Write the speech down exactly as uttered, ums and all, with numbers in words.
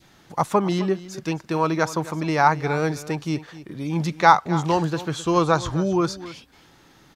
a família, você tem que ter uma ligação familiar grande, você tem que indicar os nomes das pessoas, as ruas.